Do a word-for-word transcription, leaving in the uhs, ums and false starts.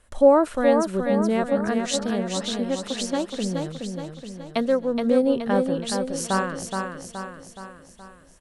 Poor friends Poor would friends never would understand why she had forsaken them, and there were and many, there were many others besides.